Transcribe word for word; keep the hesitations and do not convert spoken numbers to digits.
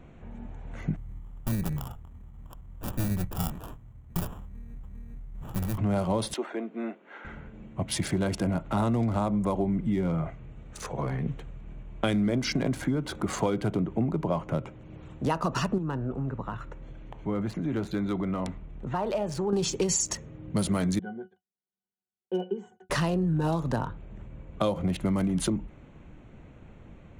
Wunderbar. Wunderbar. Ich versuche nur herauszufinden, ob Sie vielleicht eine Ahnung haben, warum Ihr Freund einen Menschen entführt, gefoltert und umgebracht hat. Jakob hat niemanden umgebracht. Woher wissen Sie das denn so genau? Weil er so nicht ist. Was meinen Sie damit? Er ist kein Mörder. Auch nicht, wenn man ihn zum